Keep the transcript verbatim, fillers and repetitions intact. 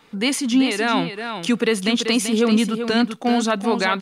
desse dinheirão que o presidente tem se reunido tanto com os advogados